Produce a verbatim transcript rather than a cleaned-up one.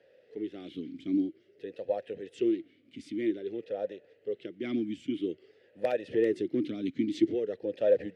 come caso siamo trentaquattro persone che si viene dalle contrade, però che abbiamo vissuto varie esperienze incontrate, quindi si può raccontare a più